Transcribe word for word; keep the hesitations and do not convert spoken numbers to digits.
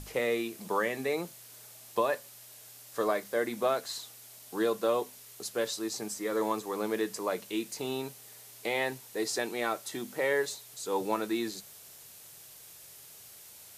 K branding, but for like thirty bucks, real dope, especially since the other ones were limited to like eighteen. And they sent me out two pairs, so one of these